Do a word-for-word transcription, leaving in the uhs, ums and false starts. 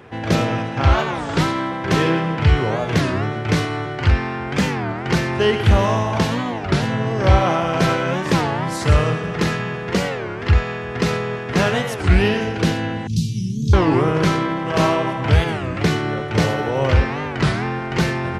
They call the rising sun, and it's pretty one of many a poor boy